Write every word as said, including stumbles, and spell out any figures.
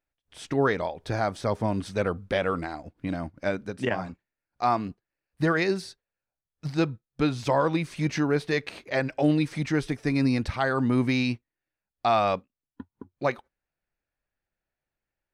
story at all to have cell phones that are better now, you know, uh, that's yeah. fine. Um, there is the bizarrely futuristic and only futuristic thing in the entire movie. Uh, like